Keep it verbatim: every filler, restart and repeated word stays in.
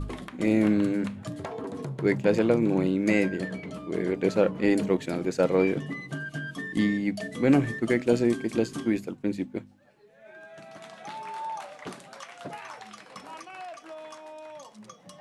Em, tuve clase a las nueve y media. Tuve ver desa- eh, introducción al desarrollo. Y bueno, ¿y ¿tú qué clase, qué clase tuviste al principio?